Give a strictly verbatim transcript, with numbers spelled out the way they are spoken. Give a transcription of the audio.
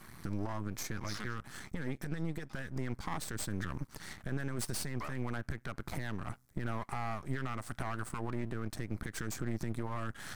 and love and shit. Like you're, you know, and then you get the the imposter syndrome. And then it was the same thing when I picked up a camera. You know, uh, you're not a photographer. What are you doing taking pictures? Who do you think you are?